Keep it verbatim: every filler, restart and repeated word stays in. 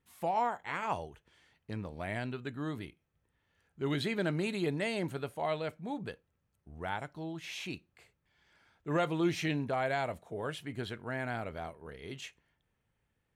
far out in the land of the groovy. There was even a media name for the far-left movement, radical chic. The revolution died out, of course, because it ran out of outrage.